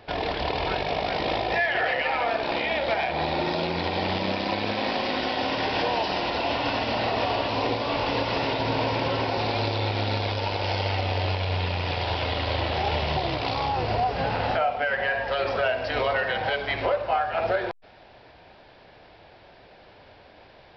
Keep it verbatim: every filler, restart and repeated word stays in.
two hundred fifty foot mark. I'll tell you